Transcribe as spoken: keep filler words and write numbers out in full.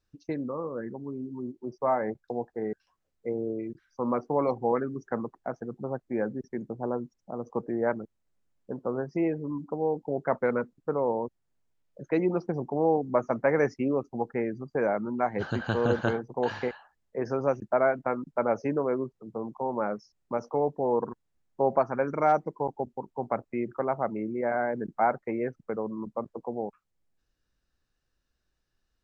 chill, ¿no? Algo muy, muy, muy suave, como que eh, son más como los jóvenes buscando hacer otras actividades distintas a las, a las cotidianas. Entonces sí, es un como, como campeonato, pero es que hay unos que son como bastante agresivos, como que eso se dan en la jeta y todo, entonces como que esos así tan, tan, tan así no me gustan, son como más, más como por, como pasar el rato, como, como por compartir con la familia en el parque y eso, pero no tanto como